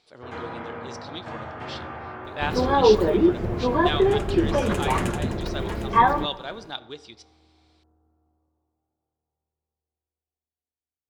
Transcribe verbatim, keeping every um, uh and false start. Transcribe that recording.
if everyone going in there is coming for an abortion, you ask her, is she coming for an abortion? Now, I'm curious, I, I do sidewalk counseling as well, but I was not with you.